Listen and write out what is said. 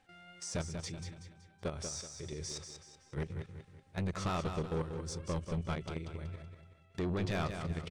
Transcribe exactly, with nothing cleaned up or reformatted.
seventeen. Thus it is written. And the cloud of the Lord was above them by day when they went out from the